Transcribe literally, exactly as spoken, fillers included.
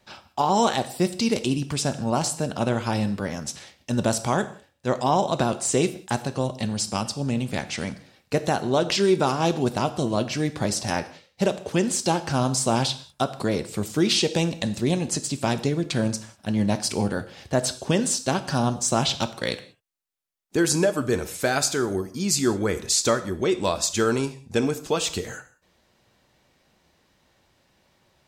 All at fifty to eighty percent less than other high-end brands. And the best part? They're all about safe, ethical, and responsible manufacturing. Get that luxury vibe without the luxury price tag. Hit up quince.com slash upgrade for free shipping and three sixty-five day returns on your next order. That's quince.com slash upgrade. There's never been a faster or easier way to start your weight loss journey than with PlushCare.